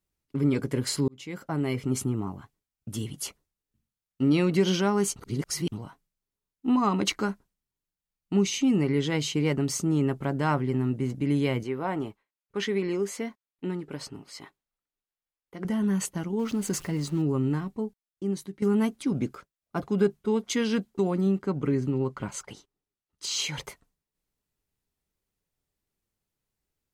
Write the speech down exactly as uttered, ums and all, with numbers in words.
В некоторых случаях она их не снимала. Девять. Не удержалась и свинула. «Мамочка!» Мужчина, лежащий рядом с ней на продавленном без белья диване, пошевелился, но не проснулся. Тогда она осторожно соскользнула на пол и наступила на тюбик, откуда тотчас же тоненько брызнула краской. «Чёрт!»